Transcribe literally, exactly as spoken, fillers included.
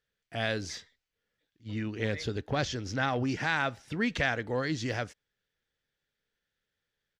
as you answer the questions. Now, we have three categories. You have